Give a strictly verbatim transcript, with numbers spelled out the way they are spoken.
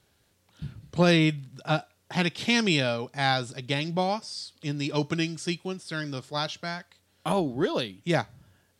played uh, had a cameo as a gang boss in the opening sequence during the flashback. Oh, really? Yeah.